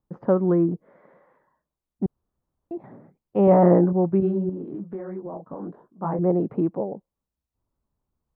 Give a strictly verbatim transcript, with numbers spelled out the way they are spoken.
totally and will be very welcomed by many people.